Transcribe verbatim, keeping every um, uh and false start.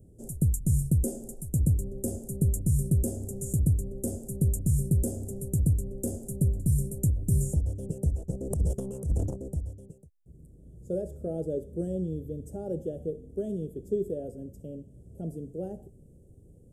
So that's Craso's brand new Ventata jacket, brand new for two thousand ten, comes in black